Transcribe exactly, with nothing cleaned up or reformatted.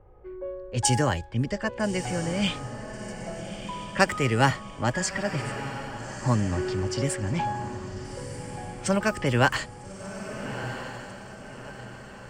一度は行ってみたかったんですよね。カクテルは私からです。ほんの気持ちですがね。そのカクテルは